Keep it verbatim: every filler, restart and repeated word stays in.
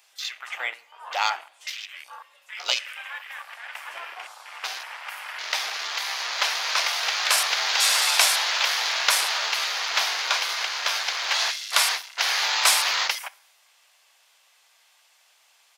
Supertraining dot T V. Later.